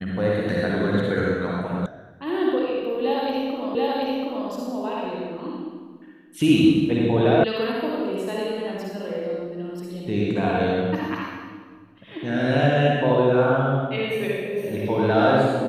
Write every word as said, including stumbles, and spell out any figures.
puede que tenga lugares, pero no como tal. Ah, porque Puebla es como, es como, son como barrios, ¿no? Sí, el poblado, Lo conozco porque sale en una canción de reggaetón de no, no sé quién. sí, claro. El poblado, Ese, el ese. poblado es